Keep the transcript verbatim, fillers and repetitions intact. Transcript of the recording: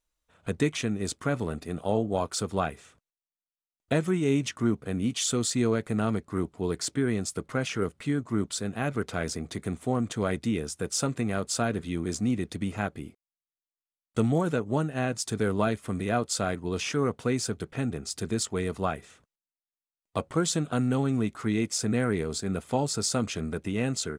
Addiction is prevalent in all walks of life. Every age group and each socioeconomic group will experience the pressure of peer groups and advertising to conform to ideas that something outside of you is needed to be happy. The more that one adds to their life from the outside will assure a place of dependence to this way of life. A person unknowingly creates scenarios in the false assumption that the answer